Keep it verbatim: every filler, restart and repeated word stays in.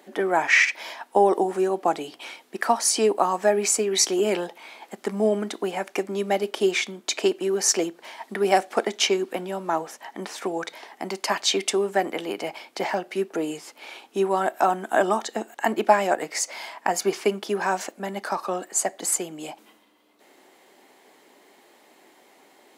the rash all over your body. Because you are very seriously ill, at the moment we have given you medication to keep you asleep, and we have put a tube in your mouth and throat and attached you to a ventilator to help you breathe. You are on a lot of antibiotics as we think you have meningococcal septicemia.